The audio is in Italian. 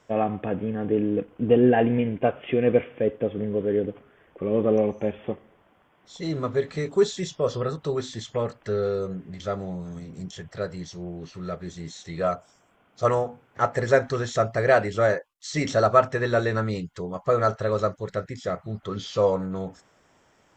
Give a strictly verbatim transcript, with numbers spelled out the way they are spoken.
la lampadina del- dell'alimentazione perfetta sul lungo periodo. Quella cosa l'ho persa. Sì, ma perché questi sport, soprattutto questi sport, eh, diciamo, incentrati su- sulla pesistica, sono a trecentosessanta gradi, cioè sì, c'è la parte dell'allenamento, ma poi un'altra cosa importantissima è appunto il sonno.